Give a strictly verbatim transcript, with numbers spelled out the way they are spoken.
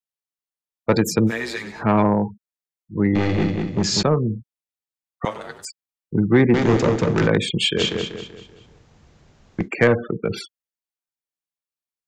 But it's amazing how we, with some products, we really build up a relationship. We care for this.